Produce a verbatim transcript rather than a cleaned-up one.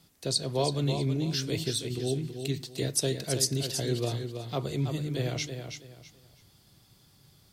Das erworbene Immunschwäche-Syndrom gilt derzeit als nicht heilbar, aber immerhin beherrschbar.